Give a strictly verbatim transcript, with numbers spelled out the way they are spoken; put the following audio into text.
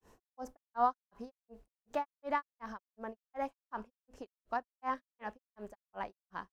โพสต์ไปแล้วอะค่ะพี่แก้ไม่ได้อะค่ะมันแก้ได้แค่คำที่ผิดก็แก้ให้แล้วพี่แอมจะอะไรอีกคะ